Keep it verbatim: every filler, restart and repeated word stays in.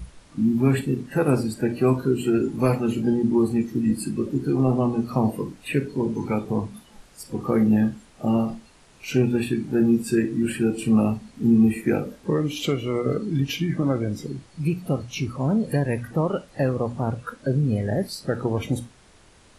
I właśnie teraz jest taki okres, że ważne, żeby nie było znieczulicy, bo tutaj u nas mamy komfort, ciepło, bogato, spokojnie, a przyjeżdża się w granicy i już się zaczyna inny świat. Powiem szczerze, liczyliśmy na więcej. Wiktor Cichoń, dyrektor Europark Mielec. Jako właśnie